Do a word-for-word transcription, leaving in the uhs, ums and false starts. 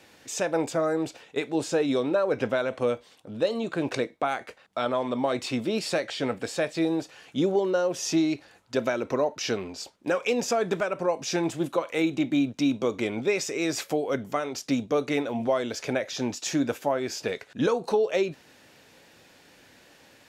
seven times, it will say you're now a developer. Then you can click back, and on the My T V section of the settings, you will now see developer options. Now inside developer options, we've got A D B debugging. This is for advanced debugging and wireless connections to the Fire Stick. Local A